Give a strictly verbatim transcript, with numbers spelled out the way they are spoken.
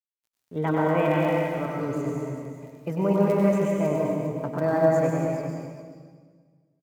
La madera rojiza es muy dura y resistente a prueba de insectos.